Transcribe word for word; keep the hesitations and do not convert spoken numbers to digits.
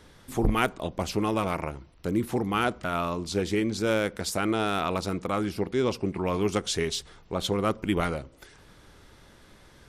Format el personal de barra, tenir format els agents que estan a les entrades i sortides, els controladors d'accés, la seguretat privada.